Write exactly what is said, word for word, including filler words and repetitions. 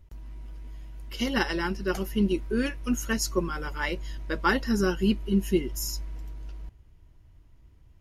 Keller erlernte daraufhin die Öl- und Freskomalerei bei Balthasar Riepp in Vils.